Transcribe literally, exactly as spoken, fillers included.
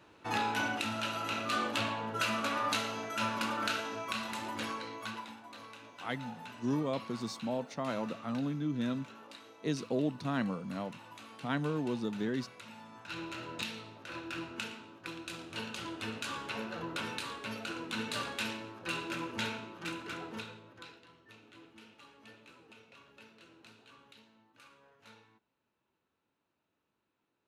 I grew up as a small child. I only knew him as Old Timer. Now, Timer was a very...